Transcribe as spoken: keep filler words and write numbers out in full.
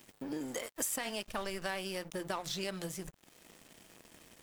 sem aquela ideia de, de algemas e de